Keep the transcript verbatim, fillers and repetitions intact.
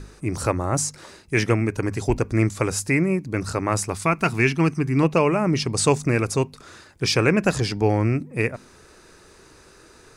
עם חמאס, יש גם את המתיחות הפנים פלסטינית בין חמאס לפתח, ויש גם את מדינות העולם, מי שבסוף נאלצות לשלם את החשבון.